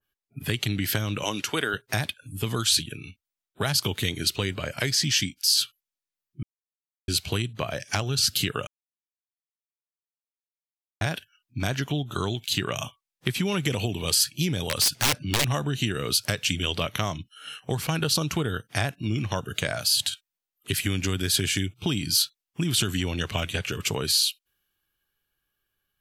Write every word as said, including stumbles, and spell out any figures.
They can be found on Twitter at The Versian. Rascal King is played by Icy Sheets. Is played by Alice Kira. At Magical Girl Kira. If you want to get a hold of us, email us at moonharborheroes at gmail dot com or find us on Twitter at moonharborcast. If you enjoyed this issue, please leave us a review on your podcatcher of choice.